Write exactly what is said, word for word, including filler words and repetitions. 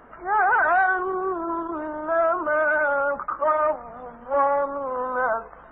كأنما خر من